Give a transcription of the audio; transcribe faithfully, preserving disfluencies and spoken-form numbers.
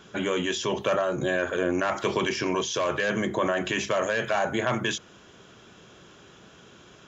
یا یه سوخت دارن نفت خودشون رو صادر میکنن. کشورهای غربی هم به